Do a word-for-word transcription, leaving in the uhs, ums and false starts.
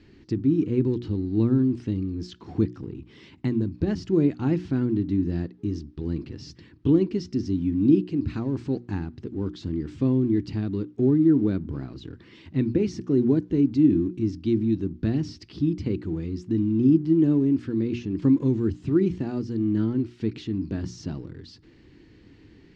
to be able to learn things quickly. And the best way I've found to do that is Blinkist. Blinkist is a unique and powerful app that works on your phone, your tablet, or your web browser. And basically what they do is give you the best key takeaways, the need-to-know information from over three thousand nonfiction bestsellers.